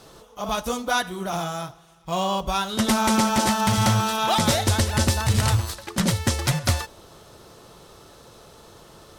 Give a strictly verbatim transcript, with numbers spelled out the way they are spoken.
ọba tó ń gbàdúrà ọba ńlá.